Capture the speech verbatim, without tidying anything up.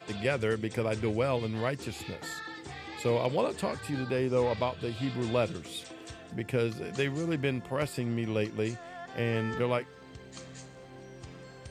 together because I dwell in righteousness. So I want to talk to you today, though, about the Hebrew letters, because they've really been pressing me lately, and they're like